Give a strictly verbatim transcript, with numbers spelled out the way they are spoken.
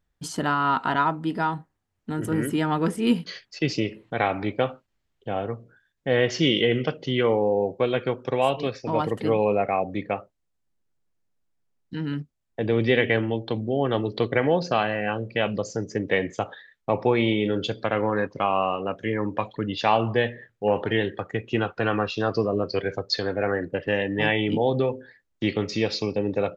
miscela arabica, non so se si Mhm. chiama così. Sì, sì, arabica, chiaro. Eh, sì, e infatti io quella che ho provato è Sì. O stata altre... proprio l'arabica Mhm. e devo dire che è molto buona, molto cremosa e anche abbastanza intensa, ma poi non c'è paragone tra l'aprire un pacco di cialde o aprire il pacchettino appena macinato dalla torrefazione, veramente. Se ne Eh hai sì. modo, ti consiglio assolutamente